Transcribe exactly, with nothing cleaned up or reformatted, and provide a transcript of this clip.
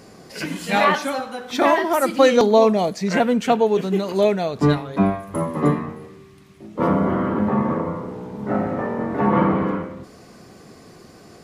No, show, show him how to play the low notes. He's having trouble with the low notes, Ellie.